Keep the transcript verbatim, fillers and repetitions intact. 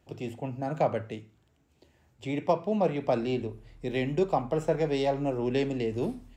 తీసుకుంటున్నాను కాబట్టి. జీడిపప్పు మరియు పల్లీలు ఈ రెండు కంపల్సరిగా వేయాలన్న రూల్ ఏమీ లేదు.